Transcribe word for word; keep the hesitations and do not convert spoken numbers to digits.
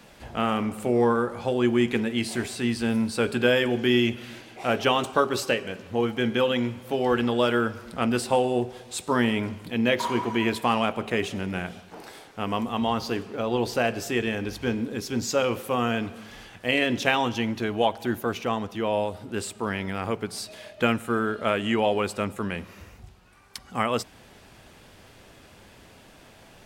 um, for Holy Week and the Easter season. So today will be uh, John's purpose statement, what we've been building forward in the letter um, this whole spring, and next week will be his final application in that. Um, I'm, I'm honestly a little sad to see it end. It's been it's been so fun and challenging to walk through First John with you all this spring, and I hope it's done for uh, you all what it's done for me. All right, let's.